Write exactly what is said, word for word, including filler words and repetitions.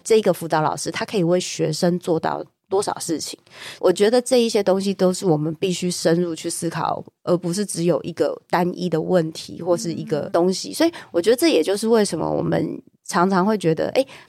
这个辅导老师他可以为学生做到多少事情。我觉得这一些东西都是我们必须深入去思考，而不是只有一个单一的问题或是一个东西。所以我觉得这也就是为什么我们常常会觉得诶